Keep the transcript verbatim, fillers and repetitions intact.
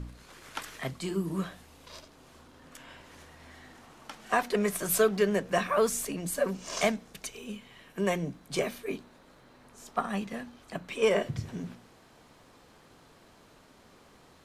Adieu. After Mister Sugden, that the house seemed so empty, and then Geoffrey Spider appeared and